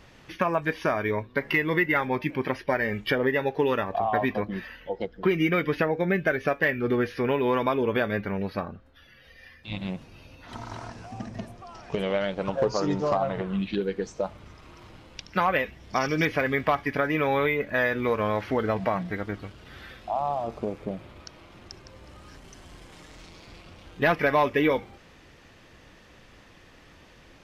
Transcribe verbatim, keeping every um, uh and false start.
sta l'avversario, perché lo vediamo tipo trasparente, cioè lo vediamo colorato, ah, capito? Ho capito, ho capito. Quindi noi possiamo commentare sapendo dove sono loro, ma loro ovviamente non lo sanno. Mm-hmm. Quindi ovviamente non eh, puoi fare l'infame che mi dici dove che sta. No vabbè, ma noi saremo in party tra di noi e loro fuori dal party, capito? Ah, ok, ok. Le altre volte io